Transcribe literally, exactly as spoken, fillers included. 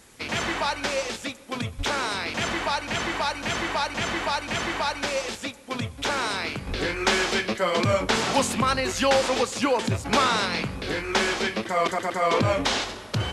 Everybody here is equally kind. Everybody, everybody, everybody, everybody, everybody here is equally kind. In living color. What's mine is yours and what's yours is mine. In living color.